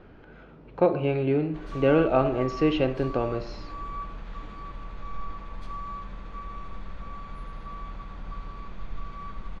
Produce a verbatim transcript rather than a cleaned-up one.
Kok Heng Leun, Darrell Ang and Sir Shenton Thomas.